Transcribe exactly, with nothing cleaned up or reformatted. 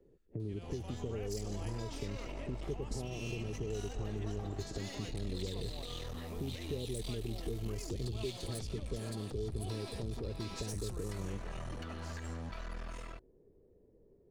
and we would chase each other around the house, and he'd stick a paw under my door every time he wanted to spend some time together. He'd shed like nobody's business, and his big tusk of brown and golden hair clung to every fabric around.